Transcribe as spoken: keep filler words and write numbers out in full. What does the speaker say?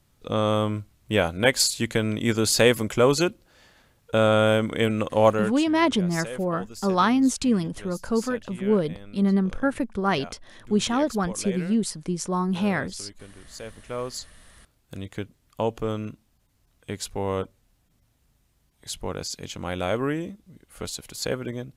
um, yeah, next you can either save and close it. Um, in order if we to, imagine, yeah, therefore, the a lion stealing through a covert of wood in an imperfect light, yeah, we shall at once see the use of these long hairs. Uh, so you can do save and close, and you could open, export, export as H M I library. You first have to save it again.